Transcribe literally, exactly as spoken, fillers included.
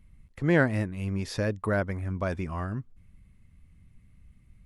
"Come here," Aunt Amy said, grabbing him by the arm.